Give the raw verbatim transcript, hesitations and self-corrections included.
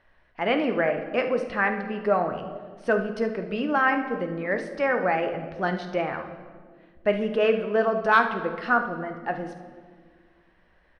At any rate, it was time to be going, so he took a beeline for the nearest stairway and plunged down. But he gave the little doctor the compliment of his